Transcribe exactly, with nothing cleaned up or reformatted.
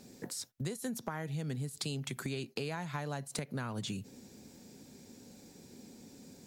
This inspired him and his team to create A I Highlights technology.